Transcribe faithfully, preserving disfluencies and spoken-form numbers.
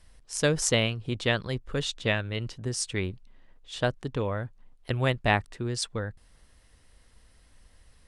So saying, he gently pushed Jem into the street, shut the door, and went back to his work.